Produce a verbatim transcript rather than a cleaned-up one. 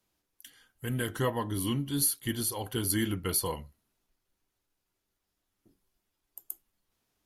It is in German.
Wenn der Körper gesund ist, geht es auch der Seele besser.